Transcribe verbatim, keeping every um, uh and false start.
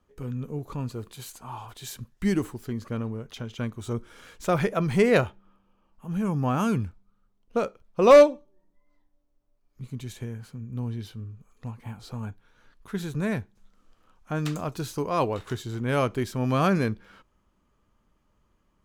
and all kinds of just oh, just some beautiful things going on with that Chance Jankel. So, so I'm here. I'm here on my own. Look, hello. You can just hear some noises from like outside. Chris isn't here, and I just thought, oh well, Chris isn't here. I'll do some on my own then.